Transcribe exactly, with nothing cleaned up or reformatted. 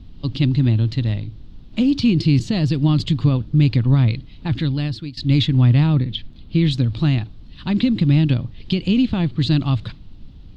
Kim Comando today. A T and T says it wants to, quote, make it right after last week's nationwide outage. Here's their plan. I'm Kim Comando. Get eighty-five percent off